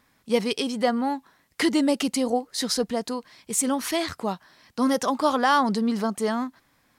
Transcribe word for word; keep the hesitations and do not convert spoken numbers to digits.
Il y avait évidemment que des mecs hétéros sur ce plateau. Et c'est l'enfer, quoi, d'en être encore là en deux mille vingt et un.